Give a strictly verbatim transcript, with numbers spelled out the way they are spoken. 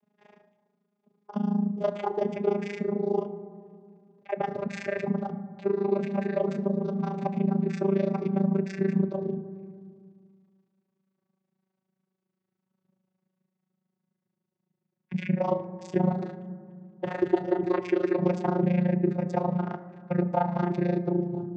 那它的这个食物一般都吃什么呢？就是如果它是肉食动物的话，它平常去狩猎的话，一般会吃什么动物？吃肉，像那一般动物吃的时候会像猎人，比如说角马或者斑马之类的动物。